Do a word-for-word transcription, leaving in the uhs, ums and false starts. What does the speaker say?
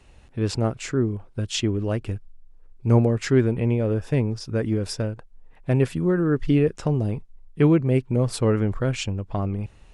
It is not true that she would like it. No more true than any other things that you have said. And if you were to repeat it till night, it would make no sort of impression upon me.